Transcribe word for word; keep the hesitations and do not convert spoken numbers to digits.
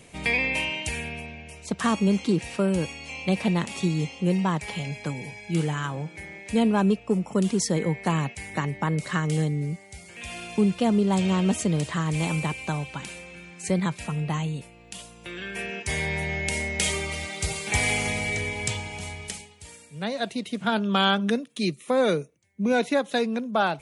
สภาพเงินกีบเฟ้อในขณะที่เงินบาทแข็งโตอยู่ลาวย้อนว่ามีกลุ่มคนที่สวยโอกาสการปั่นค่าเงินอุ่นแก้วมีรายงานมาเสนอทานในอันดับต่อไปเชิญรับฟังได้ในอาทิตย์ที่ผ่านมาเงินกีบเฟ้อเมื่อเทียบใส่เงินบาท